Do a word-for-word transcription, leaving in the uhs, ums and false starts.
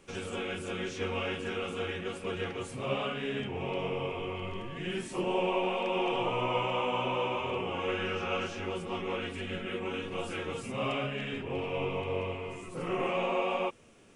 Завещевайте, разори, Господи, с нами, Бог, и слово, лежащего с благолетия не прибудет во всех с нами, Бог.